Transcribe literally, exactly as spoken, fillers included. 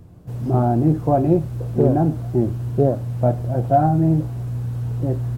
มานี่ข้อนี้คือนั้นสิปัจจามิ